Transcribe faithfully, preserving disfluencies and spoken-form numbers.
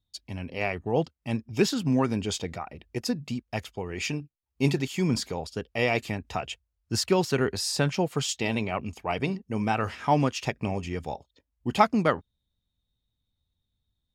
in an A I world. And this is more than just a guide. It's a deep exploration into the human skills that A I can't touch, the skills that are essential for standing out and thriving, no matter how much technology evolved. We're talking about